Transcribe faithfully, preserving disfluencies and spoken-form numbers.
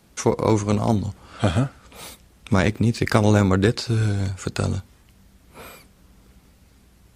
voor, over een ander. Uh-huh. Maar ik niet. Ik kan alleen maar dit uh, vertellen.